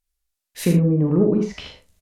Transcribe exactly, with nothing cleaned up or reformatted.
Fænomenologisk